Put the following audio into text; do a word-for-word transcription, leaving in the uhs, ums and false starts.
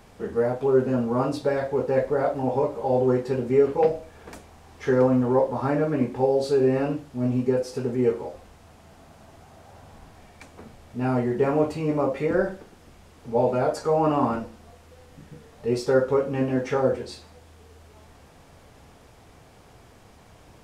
The grappler then runs back with that grapnel hook all the way to the vehicle, trailing the rope behind him, and he pulls it in when he gets to the vehicle. Now your demo team up here, while that's going on, they start putting in their charges.